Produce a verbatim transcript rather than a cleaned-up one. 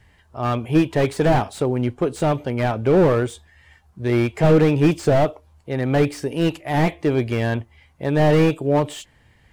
um, heat takes it out. So when you put something outdoors, the coating heats up and it makes the ink active again, and that ink wants